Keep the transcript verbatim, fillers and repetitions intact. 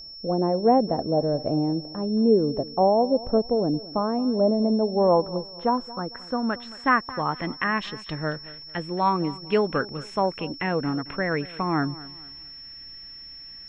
When I read that letter of Anne's, I knew that all the purple and fine linen in the world was just like so much sackcloth and ashes to her, as long as Gilbert was sulking out on a prairie farm.